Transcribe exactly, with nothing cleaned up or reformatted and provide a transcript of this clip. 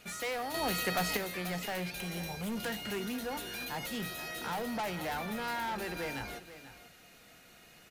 Paseo, este paseo que ya sabes que de momento es prohibido, aquí, a un baile, a una verbena.